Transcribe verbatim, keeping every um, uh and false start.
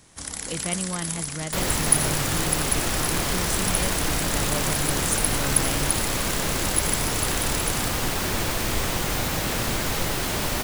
If anyone has read this and knows who the person is, that already knows your name.